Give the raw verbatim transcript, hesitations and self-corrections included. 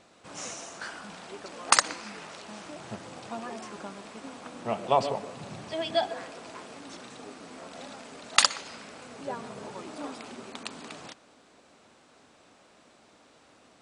Right, last one. 最后一个。